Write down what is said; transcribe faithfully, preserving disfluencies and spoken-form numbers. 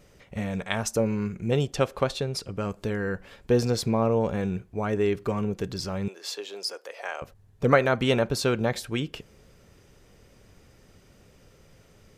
and asked them many tough questions about their business model and why they've gone with the design decisions that they have. There might not be an episode next week.